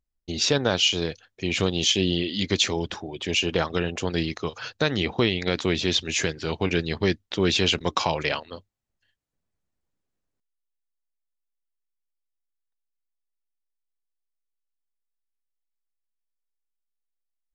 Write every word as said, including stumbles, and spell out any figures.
你现在是，比如说你是一一个囚徒，就是两个人中的一个，那你会应该做一些什么选择，或者你会做一些什么考量呢？